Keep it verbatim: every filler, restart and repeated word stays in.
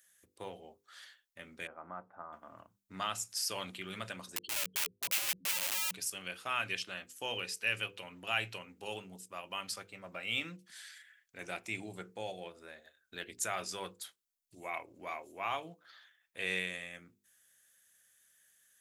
פורו, הם ברמת ה-must zone, כאילו אם אתם מחזיקים עשרים ואחת, יש להם פורסט, אברטון, ברייטון, בורנמות' בארבעה משחקים הבאים, לדעתי הוא ופורו זה לריצה הזאת, וואו, וואו, וואו.